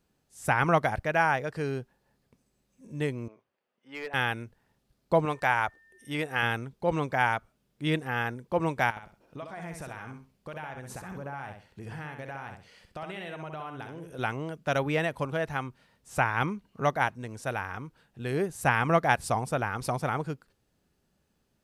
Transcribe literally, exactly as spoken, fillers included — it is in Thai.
สามรอกาดก็ได้ก็คือหนึ่งยืนอ่านก้มลงกราบยืนอ่านก้มลงกราบยืนอ่านก้มลงกราบแล้วค่อยให้สลามก็ได้เป็นสามก็ได้หรือห้าก็ได้ตอนนี้ในรอมฎอนหลังหลังตะเราะวีห์เนี่ยคนเขาจะทำสามรอกาตหนึ่งสลามหรือสามรอกาตสองสลามสองสลามก็คือ